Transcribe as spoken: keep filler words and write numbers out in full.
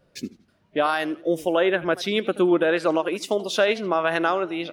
Ja, en onvolledig met Siepentour, daar is dan nog iets van te zeggen, maar we hebben nou net